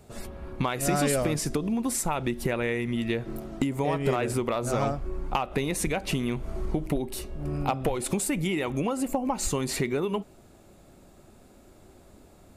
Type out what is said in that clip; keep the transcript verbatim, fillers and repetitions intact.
Mas sem Ai, suspense, ó. todo mundo sabe que ela é a Emília. E vão Emília. atrás do brasão. Uhum. Ah, tem esse gatinho, o Puck. Hum. Após conseguirem algumas informações chegando no...